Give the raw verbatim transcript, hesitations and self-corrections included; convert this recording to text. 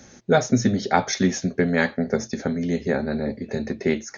Lassen Sie mich abschließend bemerken, dass die Familie hier an einer Identitätskrise